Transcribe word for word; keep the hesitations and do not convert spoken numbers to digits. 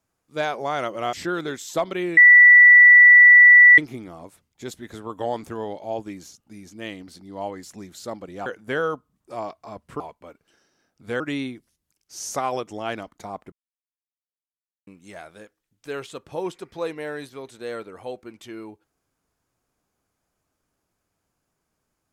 that lineup, and I'm sure there's somebody thinking of, just because we're going through all these these names, and you always leave somebody out. They're uh, a pro, but they're pretty solid lineup top to. Yeah, they, they're supposed to play Marysville today, or they're hoping to.